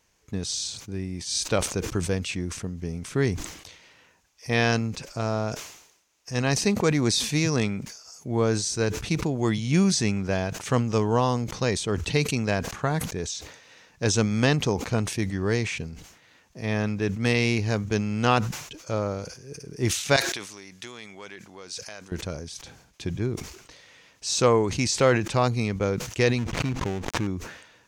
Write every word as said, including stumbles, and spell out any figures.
the stuff that prevents you from being free. And uh, and I think what he was feeling was that people were using that from the wrong place, or taking that practice as a mental configuration. And it may have been not uh, effectively doing what it was advertised to do. So he started talking about getting people to